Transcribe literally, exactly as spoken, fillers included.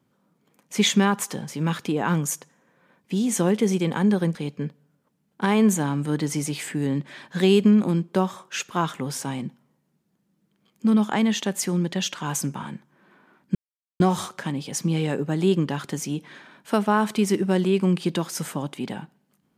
Sie schmerzte, sie machte ihr Angst. Wie sollte sie den anderen treten? Einsam würde sie sich fühlen, reden und doch sprachlos sein. Nur noch eine Station mit der Straßenbahn. Noch kann ich es mir ja überlegen, dachte sie, verwarf diese Überlegung jedoch sofort wieder.